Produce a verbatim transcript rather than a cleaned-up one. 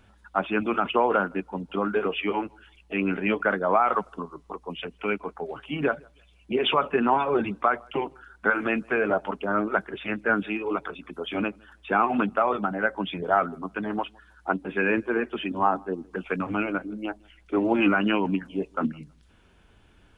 haciendo unas obras de control de erosión en el río Cargabarro por, por concepto de Corpo Guajira, y eso ha atenuado el impacto realmente de la, porque las crecientes han sido, las precipitaciones se han aumentado de manera considerable. No tenemos antecedentes de esto, sino del, del fenómeno de la Niña que hubo en el año dos mil diez también.